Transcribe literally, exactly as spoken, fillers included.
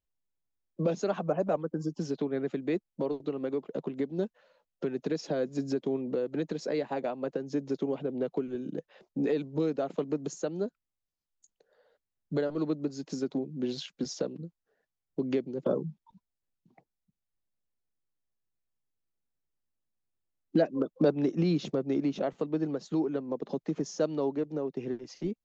بس انا بحب عامه زيت الزيتون يعني. في البيت برضه لما اجي اكل آكل جبنه بنترسها زيت زيتون، ب- بنترس اي حاجه عامه زيت زيتون، واحنا بناكل ال- البيض. عارفه البيض بالسمنه؟ بنعمله بيض بزيت الزيتون مش بالسمنه والجبنه، فاهم؟ لا، ما ما بنقليش ما بنقليش. عارفه البيض المسلوق لما بتحطيه في السمنه وجبنه وتهرسيه؟